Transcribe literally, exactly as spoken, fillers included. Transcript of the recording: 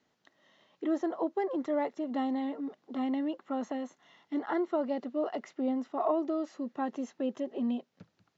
It was an open, interactive, dynam- dynamic process, an unforgettable experience for all those who participated in it.